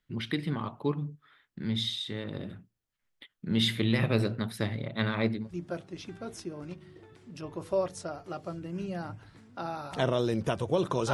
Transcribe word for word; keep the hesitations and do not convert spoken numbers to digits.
مشكلتي مع الكورة مش مش في اللعبة ذات نفسها، يعني أنا عادي. Di partecipazioni, gioco forza, la pandemia ha rallentato qualcosa.